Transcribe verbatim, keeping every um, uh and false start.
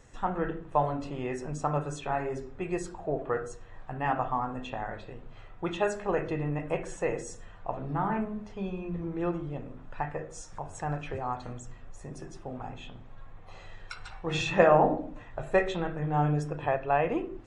one hundred volunteers and some of Australia's biggest corporates are now behind the charity, which has collected in excess of nineteen million packets of sanitary items since its formation. Rochelle, affectionately known as the Pad Lady,